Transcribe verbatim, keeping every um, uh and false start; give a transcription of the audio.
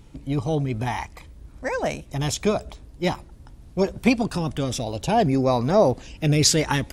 You hold me back. Really? And that's good. Yeah. Well, people come up to us all the time, you well know, and they say, I